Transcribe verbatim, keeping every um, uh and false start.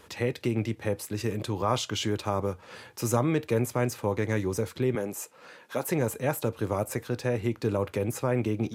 gegen die päpstliche Entourage geschürt habe, zusammen mit Gensweins Vorgänger Josef Clemens. Ratzingers erster Privatsekretär hegte laut Genswein gegen